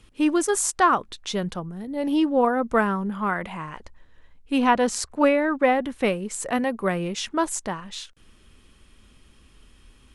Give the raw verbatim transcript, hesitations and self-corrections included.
He was a stout gentleman, and he wore a brown hard hat. He had a square red face and a grayish mustache.